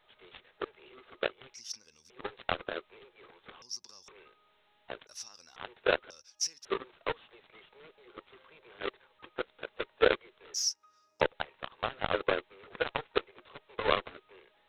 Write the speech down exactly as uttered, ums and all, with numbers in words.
Stich wie Hilfe bei jeglichen Renovierungsarbeiten, die unser Hause brauchen. Erfahrene Handwerker zählt für uns ausschließlich nur ihre Zufriedenheit und das perfekte Ergebnis. Ob einfach Malerarbeiten oder aufwendige Trockenbauarbeiten,